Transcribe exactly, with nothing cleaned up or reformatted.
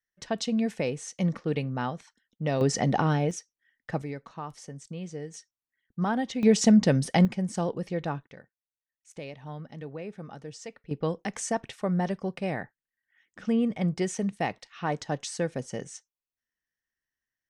touching your face, including mouth, nose, and eyes. Cover your coughs and sneezes. Monitor your symptoms and consult with your doctor. Stay at home and away from other sick people except for medical care. Clean and disinfect high-touch surfaces.